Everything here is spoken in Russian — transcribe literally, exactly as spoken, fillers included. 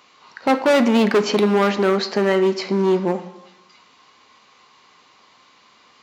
Какой двигатель можно установить в Ниву?